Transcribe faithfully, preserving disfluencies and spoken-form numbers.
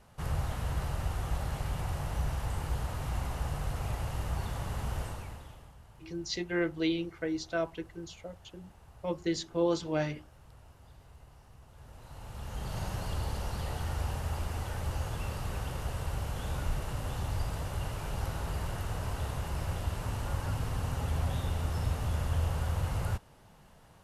Considerably increased after construction of this causeway.